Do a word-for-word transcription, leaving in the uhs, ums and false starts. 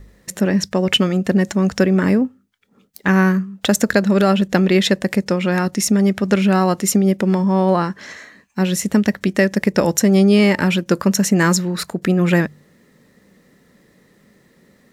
ktoré spoločnom internetovom, ktorý majú. A častokrát hovorila, že tam riešia takéto, že a ty si ma nepodržal a ty si mi nepomohol a, a že si tam tak pýtajú takéto ocenenie a že dokonca si názvú skupinu, že